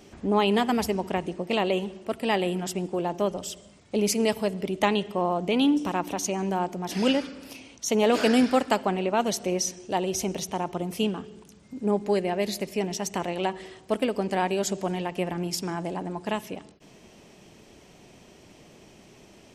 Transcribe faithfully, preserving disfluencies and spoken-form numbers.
No hay nada más democrático que la ley, porque la ley nos vincula a todos. El insigne juez británico Denning, parafraseando a Thomas Muller, señaló que no importa cuán elevado estés, la ley siempre estará por encima. No puede haber excepciones a esta regla, porque lo contrario supone la quiebra misma de la democracia.